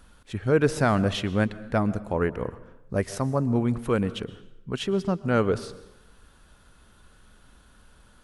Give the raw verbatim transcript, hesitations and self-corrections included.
She heard a sound as she went down the corridor, like someone moving furniture, but she was not nervous.